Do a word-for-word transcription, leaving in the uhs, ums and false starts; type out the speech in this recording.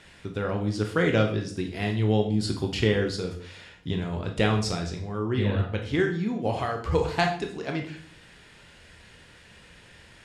that they're always afraid of is the annual musical chairs of, you know, a downsizing or a reorg. Yeah. But here you are proactively. I mean,